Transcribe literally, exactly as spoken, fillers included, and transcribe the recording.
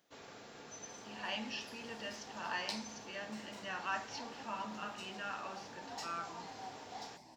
Die Heimspiele des Vereins werden in der Ratiopharm Arena ausgetragen.